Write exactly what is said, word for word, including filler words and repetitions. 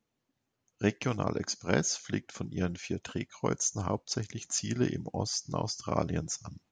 Regional Express fliegt von ihren vier Drehkreuzen hauptsächlich Ziele im Osten Australiens an.